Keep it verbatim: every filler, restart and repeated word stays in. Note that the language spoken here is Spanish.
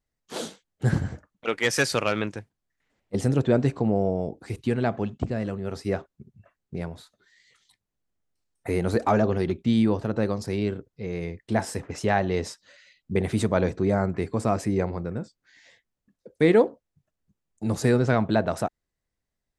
¿Pero qué es eso realmente? El centro de estudiantes es como gestiona la política de la universidad, digamos. Eh, no sé, habla con los directivos, trata de conseguir eh, clases especiales, beneficio para los estudiantes, cosas así, digamos, ¿entendés? Pero no sé de dónde sacan plata. O sea,